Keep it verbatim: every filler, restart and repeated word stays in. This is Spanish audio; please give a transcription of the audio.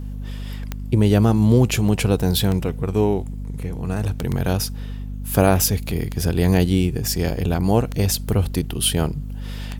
Y me llama mucho, mucho la atención. Recuerdo que una de las primeras frases que, que salían allí decía: el amor es prostitución.